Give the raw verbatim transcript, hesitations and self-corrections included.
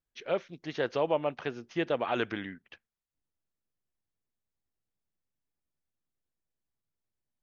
sich öffentlich als Saubermann präsentiert, aber alle belügt.